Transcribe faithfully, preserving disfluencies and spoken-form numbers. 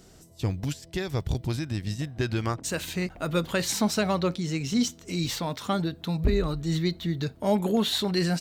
Christian Bousquet va proposer des visites dès demain. Ça fait à peu près cent cinquante ans qu'ils existent et ils sont en train de tomber en désuétude. En gros, ce sont des